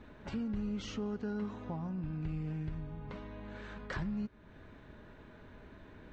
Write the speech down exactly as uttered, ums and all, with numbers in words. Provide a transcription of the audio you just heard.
听你说的谎言，看你